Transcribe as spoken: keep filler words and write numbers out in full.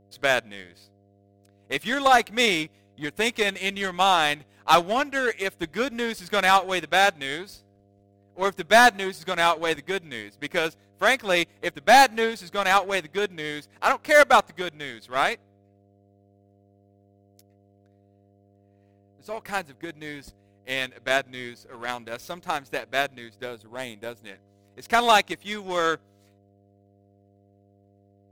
It's bad news. If you're like me, you're thinking in your mind, I wonder if the good news is going to outweigh the bad news, or if the bad news is going to outweigh the good news. Because, frankly, if the bad news is going to outweigh the good news, I don't care about the good news, right? There's all kinds of good news and bad news around us. Sometimes that bad news does reign, doesn't it? It's kind of like if you were